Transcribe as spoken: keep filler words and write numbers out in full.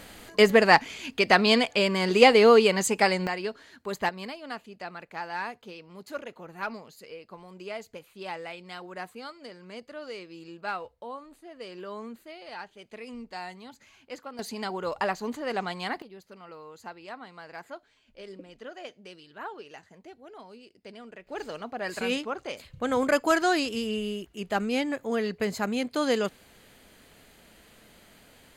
Es verdad que también en el día de hoy, en ese calendario, pues también hay una cita marcada que muchos recordamos eh, como un día especial, la inauguración del metro de Bilbao. once del once, hace treinta años, es cuando se inauguró a las once de la mañana, que yo esto no lo sabía, May Madrazo, el metro de, de Bilbao. Y la gente, bueno, hoy tenía un recuerdo, ¿no?, para el sí. transporte. Bueno, un recuerdo y, y, y también el pensamiento de los